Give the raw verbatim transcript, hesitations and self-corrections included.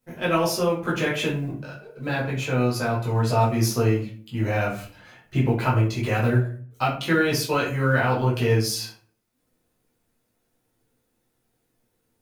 And also projection uh, mapping shows outdoors, obviously, you have people coming together. I'm curious what your outlook is.